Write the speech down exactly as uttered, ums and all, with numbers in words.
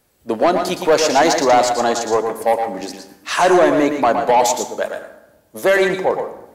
The one key question I used to ask when I used to work at Falconbridge is, how do I make my boss look better? Very important.